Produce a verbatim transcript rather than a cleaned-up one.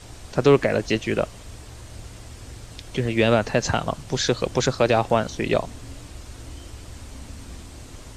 它都是改了结局的，就是原版太惨了，不适合不是合家欢，所以要。